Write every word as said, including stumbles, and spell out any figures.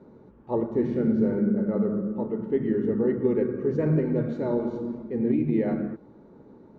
politicians and, and other public figures are very good at presenting themselves in the media